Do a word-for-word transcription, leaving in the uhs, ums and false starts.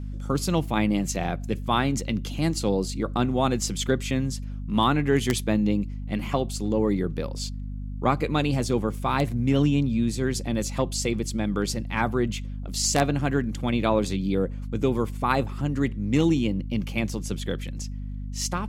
personal finance app that finds and cancels your unwanted subscriptions, monitors your spending, and helps lower your bills. Rocket Money has over five million users and has helped save its members an average of seven hundred twenty dollars a year with over five hundred million in canceled subscriptions. Stop